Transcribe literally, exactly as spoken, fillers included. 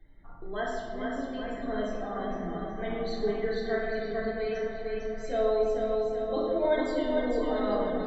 less frequently because um, my new school year started to start to phase. So, so, so look forward to um,